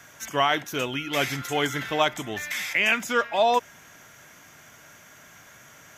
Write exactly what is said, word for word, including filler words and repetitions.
Subscribe to Elite Legend Toys and Collectibles. Answer all